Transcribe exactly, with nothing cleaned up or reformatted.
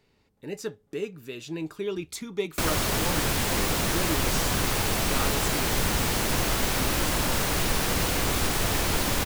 And it's a big vision, and clearly too big for us to wonder. God is here.